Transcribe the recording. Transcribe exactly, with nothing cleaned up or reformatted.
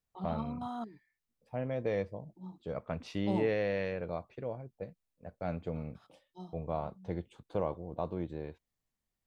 약간 아, 삶에 대해서 어, 이제 약간 어, 지혜가 필요할 때 약간 좀 어, 뭔가 되게 좋더라고. 나도 이제